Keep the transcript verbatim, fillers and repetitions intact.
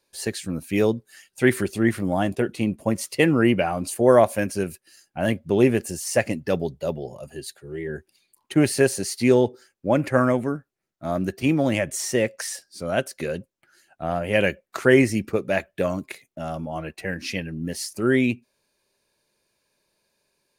six from the field, three for three from the line, thirteen points, ten rebounds, four offensive. I think, believe it's his second double-double of his career. Two assists, a steal, one turnover. Um, the team only had six, so that's good. Uh, he had a crazy putback dunk um, on a Terrence Shannon missed three.